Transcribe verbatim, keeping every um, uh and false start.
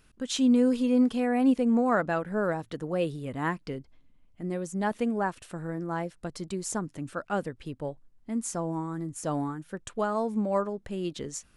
But she knew he didn't care anything more about her after the way he had acted, and there was nothing left for her in life but to do something for other people, and so on and so on for twelve mortal pages.